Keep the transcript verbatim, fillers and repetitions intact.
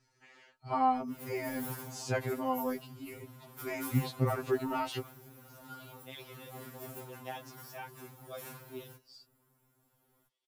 Um, and second of all, like, you, man, you just put on a freaking master. And that's exactly what it is.